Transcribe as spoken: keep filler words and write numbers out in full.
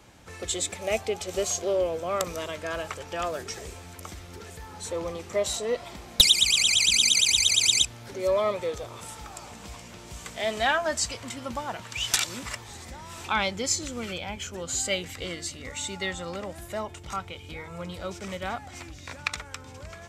which is connected to this little alarm that I got at the Dollar Tree. So when you press it, the alarm goes off. And now let's get into the bottom, shall we? Alright, this is where the actual safe is here. See, there's a little felt pocket here, and when you open it up,